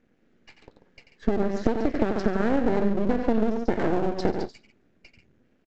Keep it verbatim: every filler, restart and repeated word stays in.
Für das vierte Quartal werden wieder Verluste erwartet.